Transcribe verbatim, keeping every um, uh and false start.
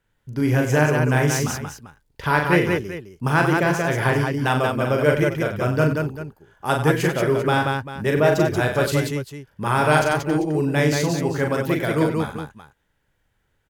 दुई हजार उन्नाइसमा ठाकरेले महाविकास अघाडी नामक नवगठित गठबन्धनको अध्यक्षका रूपमा निर्वाचित भएपछि महाराष्ट्रको उन्नाइसौं मुख्यमन्त्रीका रूपमा